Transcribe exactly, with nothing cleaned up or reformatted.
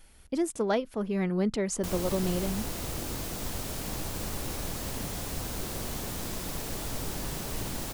"It is delightful here in winter," said the little maiden.